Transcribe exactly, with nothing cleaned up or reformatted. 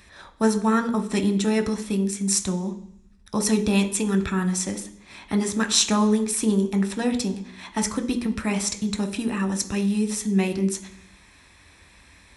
was one of the enjoyable things in store, also dancing on Parnassus, and as much strolling, singing and flirting as could be compressed into a few hours by youths and maidens